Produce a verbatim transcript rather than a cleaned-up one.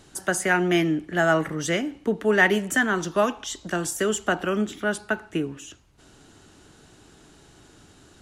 especialment la del Roser, popularitzen els goigs dels seus patrons respectius.